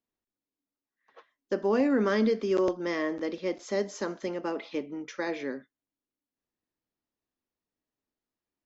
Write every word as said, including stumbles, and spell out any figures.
The boy reminded the old man that he had said something about hidden treasure.